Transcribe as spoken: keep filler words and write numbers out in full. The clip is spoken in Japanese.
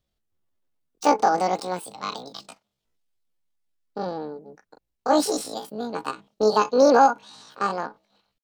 ちょっと驚きますよ、あれ見ると。うん。美味しいしですね、また。身が身も、あの